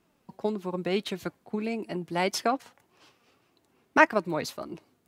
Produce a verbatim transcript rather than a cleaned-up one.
balkon voor een beetje verkoeling en blijdschap. Maak er wat moois van.